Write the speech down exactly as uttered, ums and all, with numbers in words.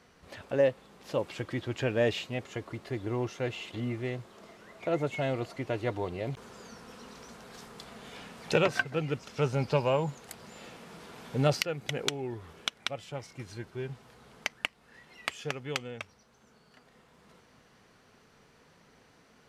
Ale co, przekwitły czereśnie, przekwitły grusze, śliwy. Teraz zaczynają rozkwitać jabłonie. Teraz będę prezentował następny ul warszawski zwykły, przerobiony